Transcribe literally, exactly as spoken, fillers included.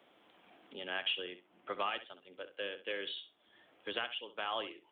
you know, actually provide something, but the, there's there's actual value